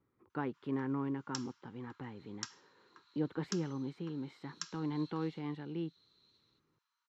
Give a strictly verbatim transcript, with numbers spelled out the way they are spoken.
kaikkina noina kammottavina päivinä, jotka sieluni silmissä toinen toiseensa liittyvät.